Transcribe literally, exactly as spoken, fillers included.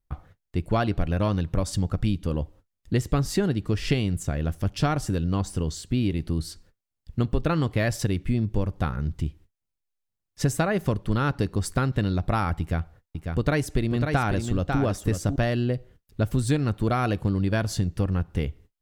dei quali parlerò nel prossimo capitolo, l'espansione di coscienza e l'affacciarsi del nostro spiritus non potranno che essere i più importanti. Se sarai fortunato e costante nella pratica, potrai sperimentare, potrai sperimentare sulla tua sulla stessa tua... pelle la fusione naturale con l'universo intorno a te,